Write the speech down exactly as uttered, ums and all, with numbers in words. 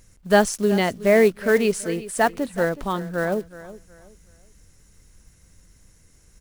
Thus Lunete very courteously accepted her upon her oath.